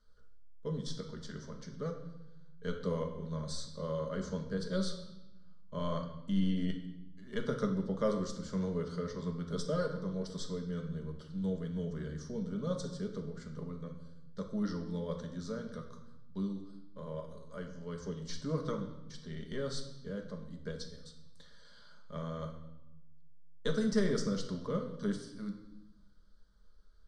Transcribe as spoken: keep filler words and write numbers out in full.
Помните такой телефончик, да? Это у нас айфон пять эс, и это как бы показывает, что все новое — это хорошо забытое старое, потому что современный вот новый-новый айфон двенадцать — это, в общем, довольно такой же угловатый дизайн, как был в айфоне четыре, четыре эс, пять и пять эс. Это интересная штука, то есть